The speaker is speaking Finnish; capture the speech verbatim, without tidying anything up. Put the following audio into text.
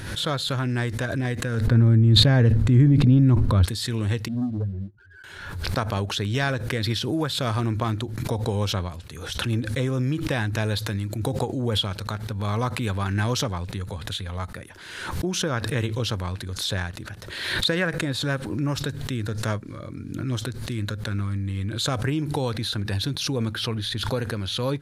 U S A:ssahan näitä, näitä että noin, niin säädettiin hyvinkin innokkaasti silloin heti tapauksen jälkeen. Siis U S A:han on pantu koko osavaltioista, niin ei ole mitään tällaista niin kuin koko U S A:ta kattavaa lakia, vaan nämä osavaltiokohtaisia lakeja. Useat eri osavaltiot säätivät. Sen jälkeen sillä nostettiin, tota, nostettiin tota noin niin Supreme Courtissa, mitä se nyt suomeksi olisi siis korkeimmassa oikeudessa,